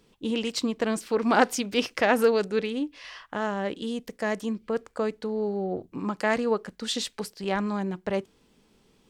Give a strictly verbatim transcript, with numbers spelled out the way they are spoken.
и лични трансформации, бих казала дори. А, и така един път, който, макар и лакатушеш, постоянно е напред.